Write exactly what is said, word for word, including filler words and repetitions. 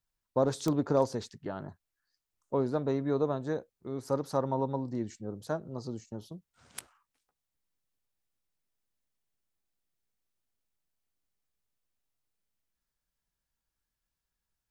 Barışçıl bir kral seçtik yani. O yüzden Baby Yoda bence e, sarıp sarmalamalı diye düşünüyorum. Sen nasıl düşünüyorsun?